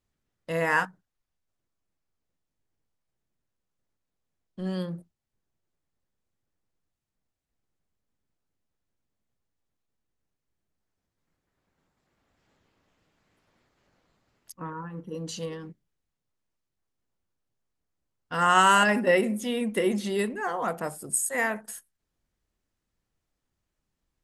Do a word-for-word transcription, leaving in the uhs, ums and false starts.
É. Hum. Ah, entendi. Ah, entendi, entendi. Não, ah, tá tudo certo.